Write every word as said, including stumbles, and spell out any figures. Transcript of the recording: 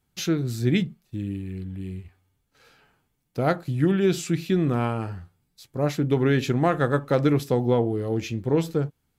наших зрителей. Так, Юлия Сухина спрашивает: добрый вечер, Марк, а как Кадыров стал главой? А очень просто.